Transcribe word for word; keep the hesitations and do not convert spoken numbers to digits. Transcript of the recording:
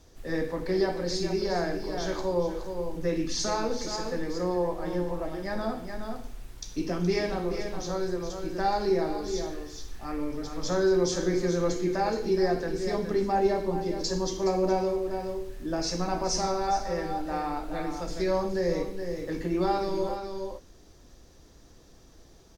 eh, porque ella presidía el Consejo del IPSAL, que se celebró ayer por la mañana, y también a los responsables del hospital y a los, a los responsables de los servicios del hospital y de atención primaria, con quienes hemos colaborado la semana pasada en la realización del cribado